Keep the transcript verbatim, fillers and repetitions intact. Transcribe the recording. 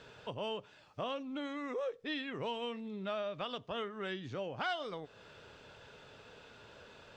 Oh, a new hero, Valparaiso. Hello.